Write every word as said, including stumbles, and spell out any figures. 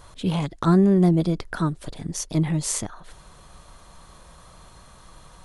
She had unlimited confidence in herself.